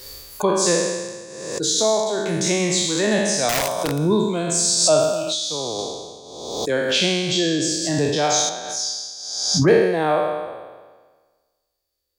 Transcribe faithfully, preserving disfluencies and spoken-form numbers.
puts it, the Psalter contains within itself the movements of each soul, their changes and adjustments, written out